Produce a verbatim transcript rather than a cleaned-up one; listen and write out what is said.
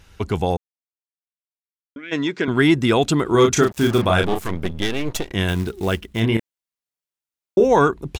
book of all. And you can read The Ultimate Road Trip Through the Bible from beginning to end like any, or